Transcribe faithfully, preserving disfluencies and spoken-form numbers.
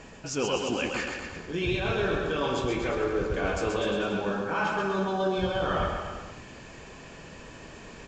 Zilla flick. The other films we covered with Godzilla and them were not from the Millennium era.